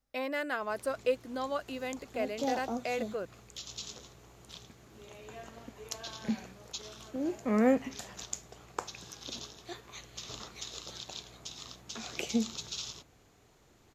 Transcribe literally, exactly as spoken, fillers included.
ऍना नांवाचो एक नवो इव्हँट कॅलेंडरांत ऍड कर